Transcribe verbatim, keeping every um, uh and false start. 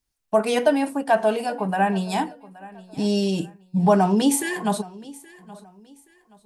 porque yo también fui católica cuando era niña y, bueno, misa, nosotros